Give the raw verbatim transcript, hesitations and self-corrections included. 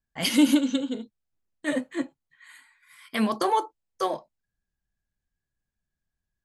はい。え、もともと